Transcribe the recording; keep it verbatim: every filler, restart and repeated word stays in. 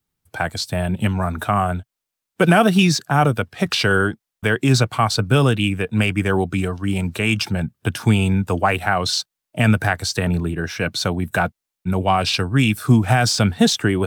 Pakistan, Imran Khan. But now that he's out of the picture, there is a possibility that maybe there will be a re-engagement between the White House and the Pakistani leadership. So we've got Nawaz Sharif, who has some history with